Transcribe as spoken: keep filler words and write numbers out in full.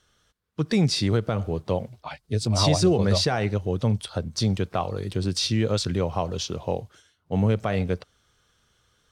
不定期会办活动，哎，有这么好玩的活动。其实我们下一个活动很近就到了，也就是七月二十六号的时候，我们会办一个